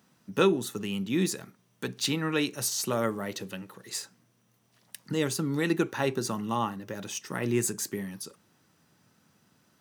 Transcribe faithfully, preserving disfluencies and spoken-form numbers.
bills for the end user, but generally a slower rate of increase. There are some really good papers online about Australia's experience